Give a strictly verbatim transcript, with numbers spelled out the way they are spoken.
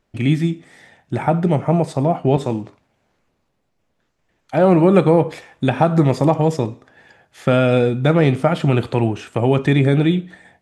انجليزي لحد ما محمد صلاح وصل. ايوه انا بقول لك اهو، لحد ما صلاح وصل. فده ما ينفعش ما نختاروش، فهو تيري هنري.